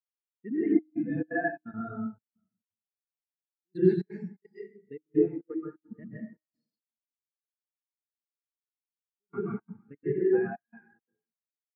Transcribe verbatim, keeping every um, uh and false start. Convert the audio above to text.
Didn't they do that? Uh, they did it pretty much dead. They did it last.